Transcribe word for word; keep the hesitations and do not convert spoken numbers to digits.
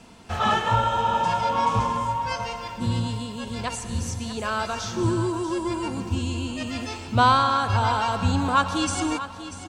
I nasi sfinava asciuti, ma la bimba chi su